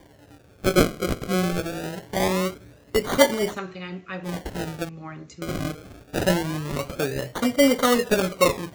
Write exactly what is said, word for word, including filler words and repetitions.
And it's certainly something I, I want to look more into. I think it's always been important